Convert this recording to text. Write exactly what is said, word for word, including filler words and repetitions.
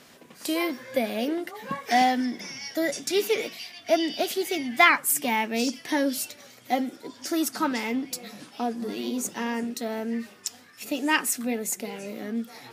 Do you think, um, do you think, um, if you think that's scary, post, um, please comment on these, and um, if you think that's really scary, um,